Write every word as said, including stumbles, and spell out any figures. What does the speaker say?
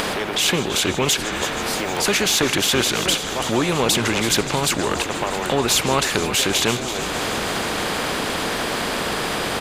symbol sequence. Such as safety systems, where you must introduce a password, or the smart home system,